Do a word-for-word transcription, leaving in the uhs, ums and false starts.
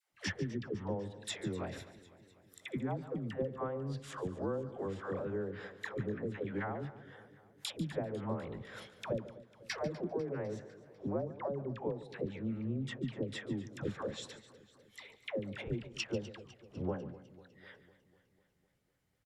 controls to your life. Do you have some deadlines for work or for other commitments that you have? Keep that in mind. But try to organize what are the books that you need to get to the first, and pick just one.